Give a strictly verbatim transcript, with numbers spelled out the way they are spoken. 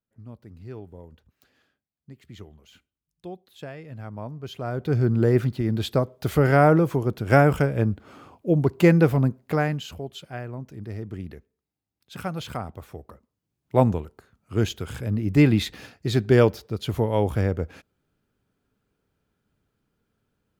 Notting Hill woont. Niks bijzonders. Tot zij en haar man besluiten hun leventje in de stad te verruilen voor het ruige en onbekende van een klein Schots eiland in de Hebriden. Ze gaan er schapen fokken. Landelijk, rustig en idyllisch is het beeld dat ze voor ogen hebben.